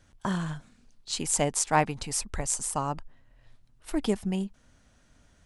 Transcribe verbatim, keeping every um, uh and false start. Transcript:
"Ah," she said, striving to suppress a sob. "Forgive me."